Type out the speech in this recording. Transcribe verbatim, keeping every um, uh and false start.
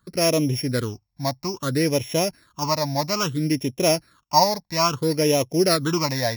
ಪ್ರಾರಂಭಿಸಿದರು ಮತ್ತು ಅದೇ ವರ್ಷ ಅವರ ಮೊದಲ ಹಿಂದಿ ಚಿತ್ರ ಔರ್ ಪ್ಯಾರ್ ಹೋ ಗಯಾ ಕೂಡ ಬಿಡುಗಡೆಯಾಯಿತು.